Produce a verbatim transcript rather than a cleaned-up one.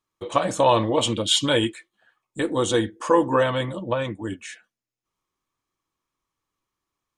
The Python wasn't a snake, it was a programming language.